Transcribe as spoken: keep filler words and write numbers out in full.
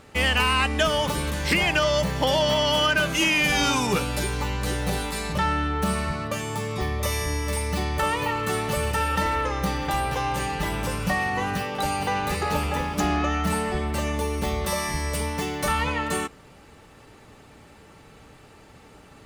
And I don't hear no point of view.